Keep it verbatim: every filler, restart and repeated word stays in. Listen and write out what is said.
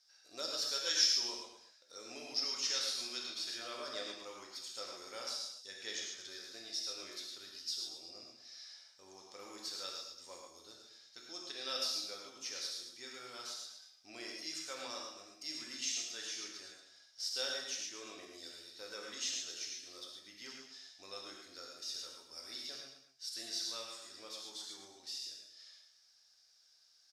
Надо сказать, что мы уже участвуем в этом соревновании, оно проводится второй раз, и опять же в Дрездене становится традиционным, вот, проводится раз в два года. Так вот, в две тысячи тринадцатом году участвовали первый раз, мы и в командном, и в личном зачете стали чемпионами мира. И тогда в личном зачете у нас победил молодой кандидат в мастера Бабарыкин Станислав из Московской области.